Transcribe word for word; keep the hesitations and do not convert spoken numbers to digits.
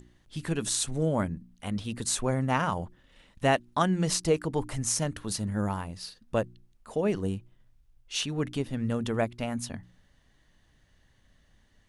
He could have sworn, and he could swear now, that unmistakable consent was in her eyes, but coyly, she would give him no direct answer.